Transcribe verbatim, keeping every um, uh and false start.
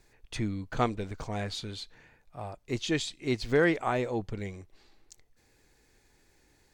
to come to the classes. Uh, it's just, it's very eye-opening.